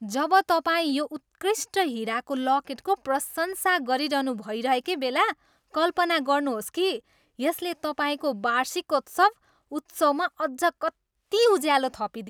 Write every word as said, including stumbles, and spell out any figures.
जब तपाईँ यो उत्कृष्ट हिराको लकेटको प्रशंसा गरिरहनु भइरहेकै बेला कल्पना गर्नुहोस् कि यसले तपाईँको वार्षिकोत्सव उत्सवमा अझ कति उज्यालो थपिदियो।